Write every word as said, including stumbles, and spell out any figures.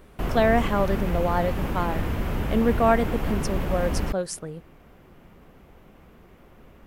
Clara held it in the light of the fire and regarded the penciled words closely.